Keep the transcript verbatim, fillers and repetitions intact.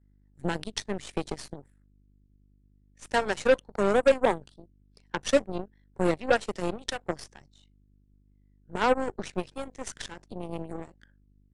w magicznym świecie snów. Stał na środku kolorowej łąki, a przed nim pojawiła się tajemnicza postać. Mały, uśmiechnięty skrzat imieniem Julek.